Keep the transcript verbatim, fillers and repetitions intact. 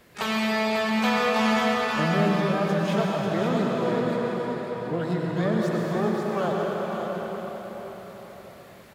And then you have Chuck Berry where he bends the full threat